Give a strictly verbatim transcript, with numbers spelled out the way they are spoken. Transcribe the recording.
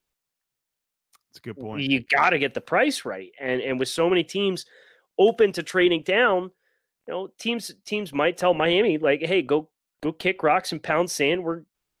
That's a good point. You got to get the price right. And and with so many teams open to trading down, you know, teams teams might tell Miami, like, hey, go go kick rocks and pound sand. We're